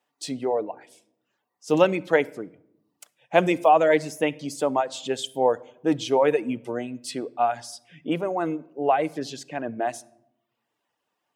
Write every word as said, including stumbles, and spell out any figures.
to your life. So let me pray for you. Heavenly Father, I just thank you so much just for the joy that you bring to us, even when life is just kind of messy.